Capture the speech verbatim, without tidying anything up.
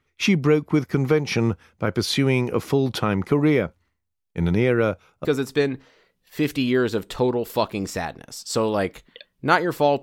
she broke with convention by pursuing a full-time career. In an era... Because it's been fifty years of total fucking sadness. So, like, not your fault.